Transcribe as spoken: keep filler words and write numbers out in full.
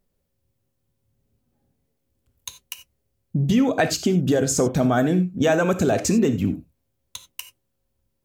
Biyu a cikin biyar sau tamanin ya zama talatin da biyu.